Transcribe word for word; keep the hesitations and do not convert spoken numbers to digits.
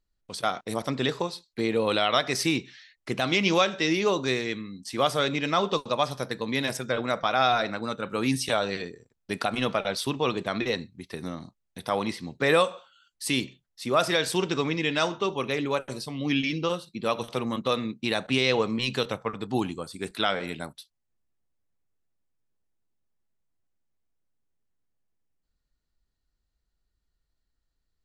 O sea, es bastante lejos, pero la verdad que sí. Que también igual te digo que si vas a venir en auto, capaz hasta te conviene hacerte alguna parada en alguna otra provincia de, de camino para el sur, porque también, viste, no, está buenísimo. Pero sí, si vas a ir al sur, te conviene ir en auto porque hay lugares que son muy lindos y te va a costar un montón ir a pie o en micro o transporte público, así que es clave ir en auto.